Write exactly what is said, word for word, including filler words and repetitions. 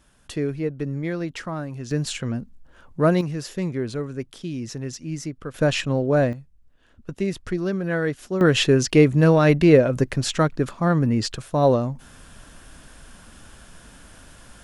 Two, he had been merely trying his instrument, running his fingers over the keys in his easy professional way. But these preliminary flourishes gave no idea of the constructive harmonies to follow.